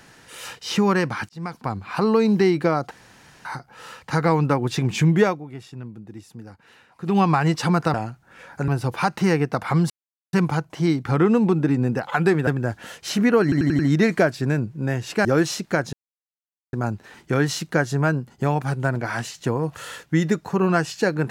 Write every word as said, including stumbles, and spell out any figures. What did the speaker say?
시월의 마지막 밤 할로윈데이가 다, 다가온다고 지금 준비하고 계시는 분들이 있습니다. 그동안 많이 참았다 하면서 파티해야겠다, 밤샘 파티 벼르는 분들이 있는데 안 됩니다. 십일월 일일까지는 네, 시간 열 시까지 열 시까지만 영업한다는 거 아시죠? 위드 코로나 시작은